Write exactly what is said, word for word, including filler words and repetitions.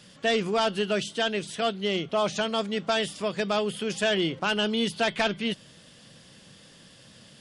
tej władzy do ściany wschodniej, to szanowni państwo chyba usłyszeli pana ministra Karpińskiego.